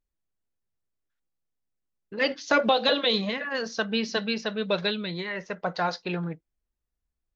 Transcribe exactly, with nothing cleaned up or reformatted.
Like सब बगल में ही है, सभी सभी सभी बगल में ही है, ऐसे पचास किलोमीटर।